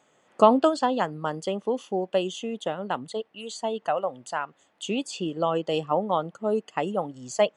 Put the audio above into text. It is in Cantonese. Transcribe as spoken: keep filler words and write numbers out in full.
廣東省人民政府副秘書長林夕於西九龍站主持內地口岸區啟用儀式